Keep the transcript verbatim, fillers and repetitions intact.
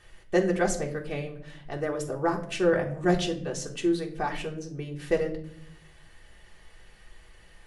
Then the dressmaker came, and there was the rapture and wretchedness of choosing fashions and being fitted.